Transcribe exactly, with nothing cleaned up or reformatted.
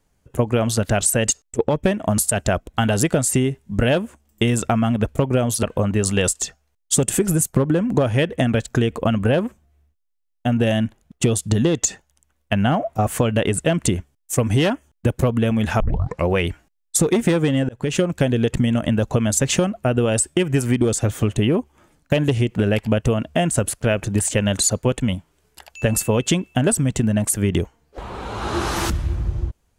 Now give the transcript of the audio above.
programs that are set to open on startup. And as you can see, Brave is among the programs that are on this list. So to fix this problem, go ahead and right click on Brave and then just delete. And now our folder is empty. From here, the problem will have away. So if you have any other question, kindly let me know in the comment section. Otherwise, if this video was helpful to you, kindly hit the like button and subscribe to this channel to support me. Thanks for watching, and let's meet in the next video.